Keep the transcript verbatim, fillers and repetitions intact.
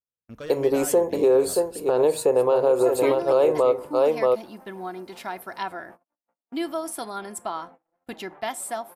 In recent years, Spanish cinema has achieved high marks. High marks. You've been wanting to try forever. Nuevo Salon and Spa. Put your best self